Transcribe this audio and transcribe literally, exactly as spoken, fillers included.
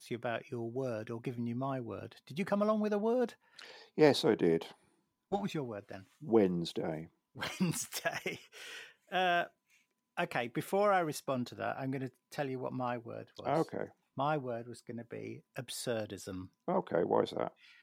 you about your word or given you my word. Did you come along with a word? Yes, I did. What was your word then? Wednesday. Wednesday. Uh, okay, before I respond to that, I'm going to tell you what my word was. Okay. My word was going to be absurdism. Okay, why is that?